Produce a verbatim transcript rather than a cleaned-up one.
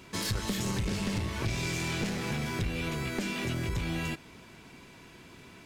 Touch me.